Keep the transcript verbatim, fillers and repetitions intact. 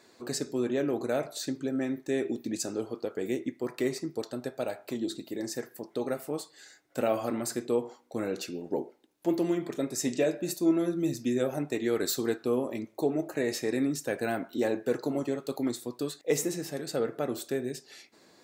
que se podría lograr simplemente utilizando el J P G y por qué es importante para aquellos que quieren ser fotógrafos trabajar más que todo con el archivo RAW. Punto muy importante, si ya has visto uno de mis videos anteriores, sobre todo en cómo crecer en Instagram y al ver cómo yo toco mis fotos, es necesario saber para ustedes